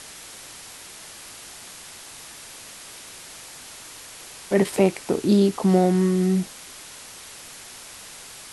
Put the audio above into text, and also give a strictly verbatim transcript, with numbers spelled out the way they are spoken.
Perfecto. Y como, mm,